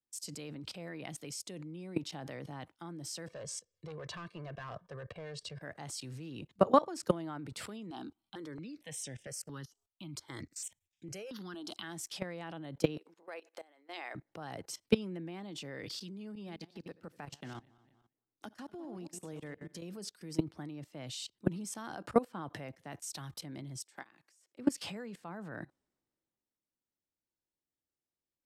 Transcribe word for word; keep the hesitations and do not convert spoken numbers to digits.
to Dave and Carrie as they stood near each other that on the surface, they were talking about the repairs to her S U V. But what was going on between them underneath the surface was intense. Dave wanted to ask Carrie out on a date right then and there, but being the manager, he knew he had to keep it professional. A couple of weeks later, Dave was cruising Plenty of Fish when he saw a profile pic that stopped him in his tracks. It was Carrie Farver.